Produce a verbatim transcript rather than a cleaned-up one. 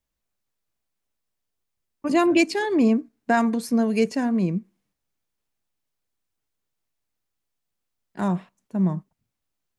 Hocam geçer miyim? Ben bu sınavı geçer miyim? Ah, tamam.